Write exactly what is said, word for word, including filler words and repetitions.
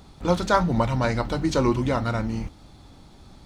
เราจะจ้างผมมาทำไมครับถ้าพี่จะรู้ทุกอย่างขนาดนี้